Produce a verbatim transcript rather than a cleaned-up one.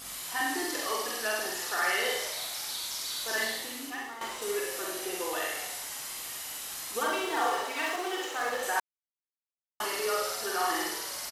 Tempted to open it up and try it, but I think I might do it for the giveaway. Let me know if you guys want me to try this out. Maybe I'll just put it on in.